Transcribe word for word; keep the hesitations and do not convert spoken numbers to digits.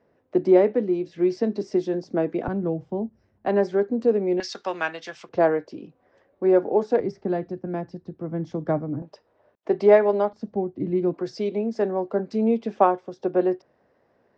The D A believes recent decisions may be unlawful and has written to the municipal manager for clarity. We have also escalated the matter to provincial government. The D A will not support illegal proceedings and will continue to fight for stability